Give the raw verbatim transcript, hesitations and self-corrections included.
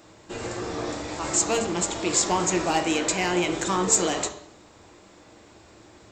I suppose it must be sponsored by the Italian consulate.